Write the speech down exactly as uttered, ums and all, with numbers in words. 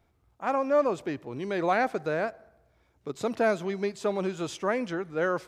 I don't know those people, and you may laugh at that, but sometimes we meet someone who's a stranger. They're